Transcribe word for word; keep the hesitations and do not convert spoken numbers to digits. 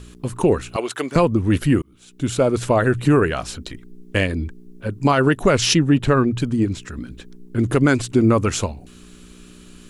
Of course, I was compelled to refuse to satisfy her curiosity, and at my request she returned to the instrument and commenced another song.